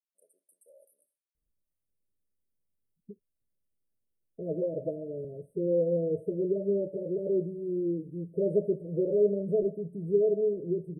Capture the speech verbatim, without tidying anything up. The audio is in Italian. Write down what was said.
da tutti i giorni. Ah, guarda, se, se vogliamo parlare di, di cose che vorrei mangiare tutti i giorni, io ti